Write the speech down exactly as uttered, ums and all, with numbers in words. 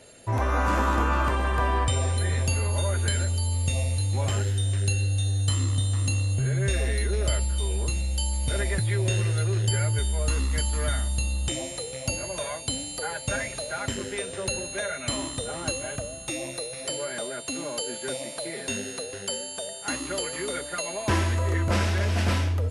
Just a kid. I told you to come along.